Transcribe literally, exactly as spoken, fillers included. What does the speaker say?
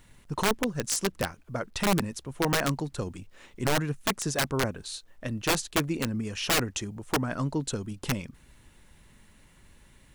The corporal had slipped out about ten minutes before my Uncle Toby in order to fix his apparatus and just give the enemy a shot or two before my Uncle Toby came.